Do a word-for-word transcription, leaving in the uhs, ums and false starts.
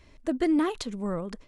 The benighted world